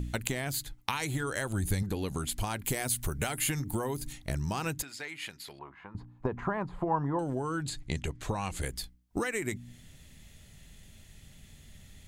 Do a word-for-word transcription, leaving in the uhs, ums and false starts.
Podcast, I Hear Everything delivers podcast production, growth, and monetization solutions that transform your words into profit. Ready to